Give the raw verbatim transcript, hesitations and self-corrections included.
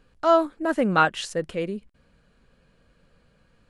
"Oh, nothing much," said Katy.